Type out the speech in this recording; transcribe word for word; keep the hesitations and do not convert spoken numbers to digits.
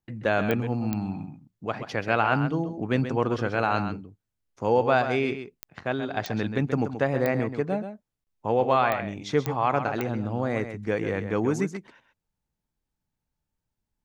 ده منهم واحد شغال عنده وبنت برضه شغالة عنده. فهو بقى ايه، خل عشان البنت مجتهدة يعني وكده، فهو بقى يعني شبه عرض عليها ان هو يا تتج- يا يتجوزك